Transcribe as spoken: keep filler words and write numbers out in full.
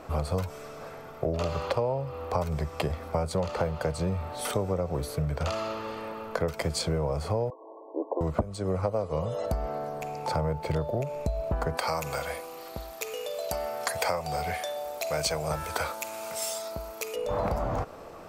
가서 오후부터 밤 늦게 마지막 타임까지 수업을 하고 있습니다. 그렇게 집에 와서 유튜브 편집을 하다가 잠에 들고 그 다음 날에 그 다음 날을 맞이하고 납니다.